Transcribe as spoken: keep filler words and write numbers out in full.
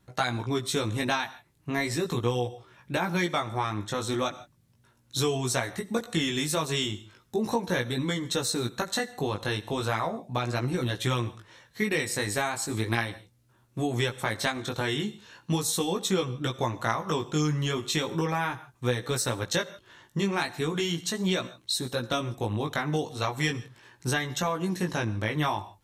tại một ngôi trường hiện đại ngay giữa thủ đô đã gây bàng hoàng cho dư luận. Dù giải thích bất kỳ lý do gì cũng không thể biện minh cho sự tắc trách của thầy cô giáo, ban giám hiệu nhà trường khi để xảy ra sự việc này. Vụ việc phải chăng cho thấy một số trường được quảng cáo đầu tư nhiều triệu đô la về cơ sở vật chất nhưng lại thiếu đi trách nhiệm, sự tận tâm của mỗi cán bộ giáo viên dành cho những thiên thần bé nhỏ.